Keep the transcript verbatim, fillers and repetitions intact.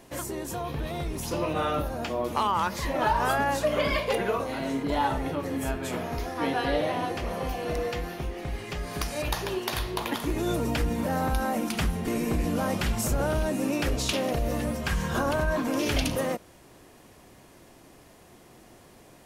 Aw, shit. And yeah, we hope you have a great day. You and I be like sunny and share honey.